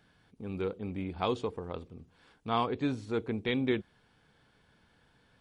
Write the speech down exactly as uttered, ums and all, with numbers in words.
in the, in the house of her husband. Now, it is uh, contended